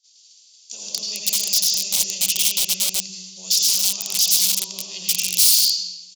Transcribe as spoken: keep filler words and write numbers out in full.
So we can say that engineering was done by Global Engineers.